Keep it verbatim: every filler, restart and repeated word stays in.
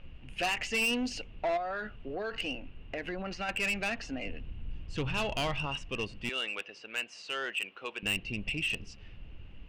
Vaccines are working. Everyone's not getting vaccinated. So how are hospitals dealing with this immense surge in COVID nineteen patients?